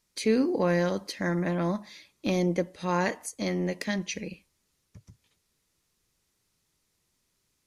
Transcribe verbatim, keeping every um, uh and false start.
Two oil terminal and depots in the country.